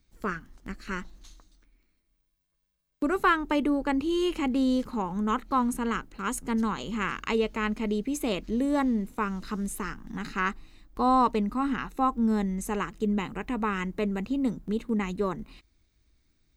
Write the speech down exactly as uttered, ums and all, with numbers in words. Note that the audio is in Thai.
ฟังนะคะคุณผู้ฟังไปดูกันที่คดีของน็อตกองสลาก plus กันหน่อยค่ะอัยการคดีพิเศษเลื่อนฟังคำสั่งนะคะก็เป็นข้อหาฟอกเงินสลากกินแบ่งรัฐบาลเป็นวันที่หนึ่งมิถุนายน